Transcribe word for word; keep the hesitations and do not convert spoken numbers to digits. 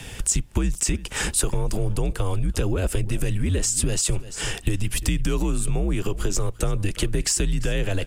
Les politiques se rendront donc en Outaouais afin d'évaluer la situation. Le député de Rosemont et représentant de Québec solidaire à la